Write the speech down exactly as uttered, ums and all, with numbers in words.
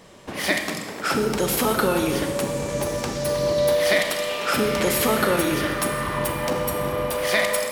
Who the fuck are you? Who the fuck are you?